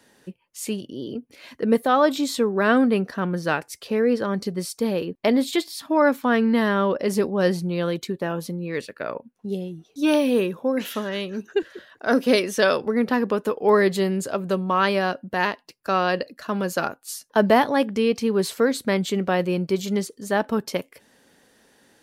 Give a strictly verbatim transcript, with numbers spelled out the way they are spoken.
C E. The mythology surrounding Camazotz carries on to this day, and it's just as horrifying now as it was nearly two thousand years ago. Yay. Yay, horrifying. Okay, so we're going to talk about the origins of the Maya bat god Camazotz. A bat-like deity was first mentioned by the indigenous Zapotec